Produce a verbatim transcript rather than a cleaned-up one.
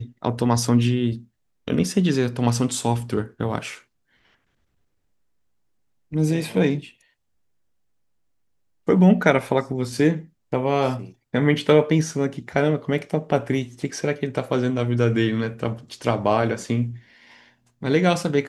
automação de. Eu nem sei dizer, automação de software, eu acho. Mas é isso aí. Foi bom, cara, falar com você. Tava. Realmente tava pensando aqui, caramba, como é que tá o Patrick? O que que será que ele tá fazendo na vida dele, né? Tra- De trabalho, assim. Mas legal saber